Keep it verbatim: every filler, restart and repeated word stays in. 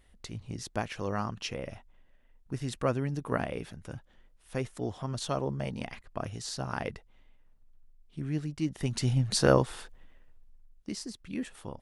in his bachelor armchair, with his brother in the grave and the faithful homicidal maniac by his side, he really did think to himself, "This is beautiful."